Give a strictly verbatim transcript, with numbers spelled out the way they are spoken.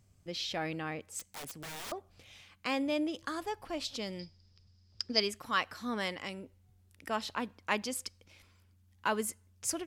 the show notes as well. And then the other question that is quite common, and gosh, I I just, I was sort of